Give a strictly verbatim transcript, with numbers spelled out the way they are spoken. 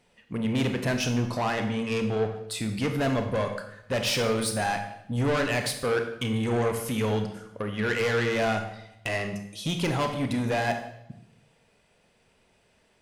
When you meet a potential new client, being able to give them a book that shows that you're an expert in your field or your area, and he can help you do that